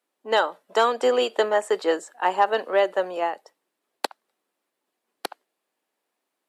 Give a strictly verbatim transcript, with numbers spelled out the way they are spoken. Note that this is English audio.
No, don't delete the messages. I haven't read them yet.